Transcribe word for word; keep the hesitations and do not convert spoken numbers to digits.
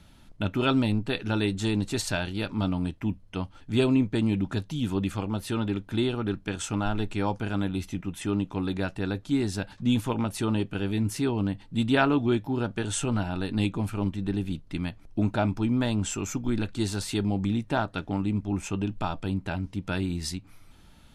Naturalmente la legge è necessaria, ma non è tutto. Vi è un impegno educativo, di formazione del clero e del personale che opera nelle istituzioni collegate alla Chiesa, di informazione e prevenzione, di dialogo e cura personale nei confronti delle vittime. Un campo immenso su cui la Chiesa si è mobilitata con l'impulso del Papa in tanti paesi.